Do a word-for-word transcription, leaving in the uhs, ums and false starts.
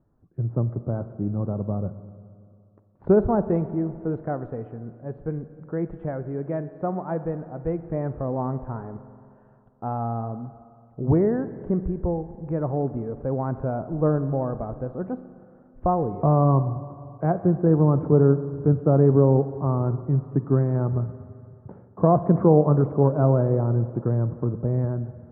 in some capacity, no doubt about it. So I just want to thank you for this conversation. It's been great to chat with you. Again, some, I've been a big fan for a long time. Um, where can people get a hold of you if they want to learn more about this or just follow you? Um, at Vince Averill on Twitter, Vince dot Averill on Instagram, crosscontrol underscore L A on Instagram for the band.